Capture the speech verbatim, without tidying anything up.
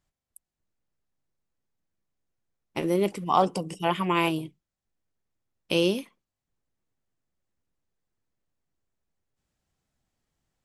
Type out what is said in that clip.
الدنيا بتبقى ألطف بصراحة معايا. ايه.